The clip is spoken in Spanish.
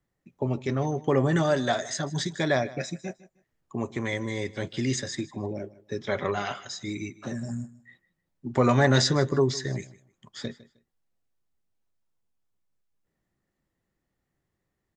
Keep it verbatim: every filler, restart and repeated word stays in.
Como que no, por lo menos la- esa música, la clásica, como que me, me tranquiliza, así, como que te trae relaja, así. te- por lo menos eso me produce a mí. No sé.